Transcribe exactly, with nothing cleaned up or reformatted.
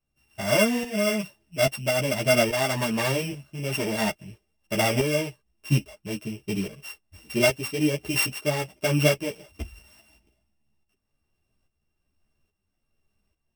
Uh, that's about it. I got a lot on my mind. Who knows what will happen. But I will keep making videos. If you like this video, please subscribe, thumbs up it.